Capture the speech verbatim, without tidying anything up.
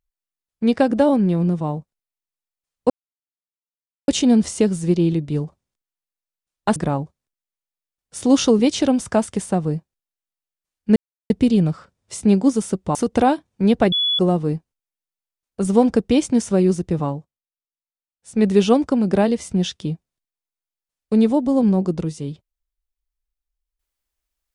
Никогда он не унывал. Очень он всех зверей любил. А играл. Слушал вечером сказки совы. На перинах в снегу засыпал. С утра не поднял головы. Звонко песню свою запевал. С медвежонком играли в снежки. У него было много друзей.